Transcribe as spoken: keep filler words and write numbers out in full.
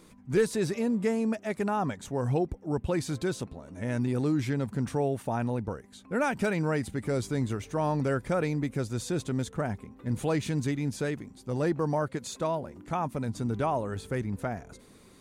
This is in-game economics, where hope replaces discipline and the illusion of control finally breaks. They're not cutting rates because things are strong. They're cutting because the system is cracking. Inflation's eating savings. The labor market's stalling. Confidence in the dollar is fading fast.